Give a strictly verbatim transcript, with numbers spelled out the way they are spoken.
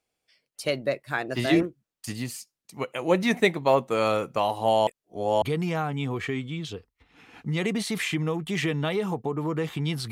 tidbit kind of did thing. You, did you? What, what do you think about the the whole? Geniální hošejdíře. Měli by si všimnout, že na jeho podvodech nic